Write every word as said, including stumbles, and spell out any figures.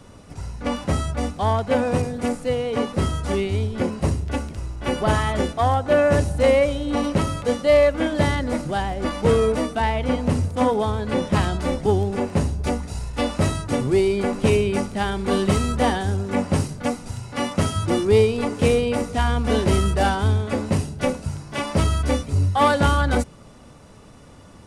Others say it's strange, while others say the devil and his wife were fighting for one ham bone. Rain came tumbling down, the rain came tumbling down, all on a